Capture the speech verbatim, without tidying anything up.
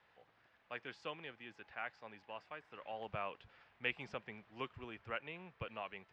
Like, there's so many of these attacks on these boss fights that are all about making something look really threatening, but not being